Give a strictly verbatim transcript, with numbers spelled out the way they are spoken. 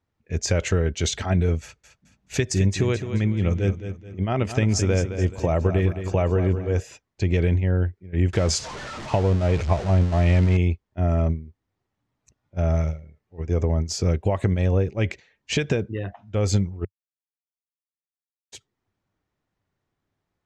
et cetera. It just kind of fits into it. I mean, you know, the, the, the amount of things that they've collaborated collaborated with to get in here. You know, you've got Hollow Knight, Hotline Miami, um, uh, or the other ones, uh, Guacamelee, like shit that yeah. doesn't. Re